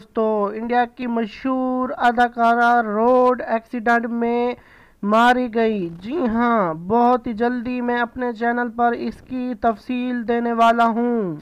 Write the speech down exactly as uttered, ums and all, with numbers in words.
दोस्तों, इंडिया की मशहूर अदाकारा रोड एक्सीडेंट में मारी गई। जी हाँ, बहुत ही जल्दी मैं अपने चैनल पर इसकी तफसील देने वाला हूँ।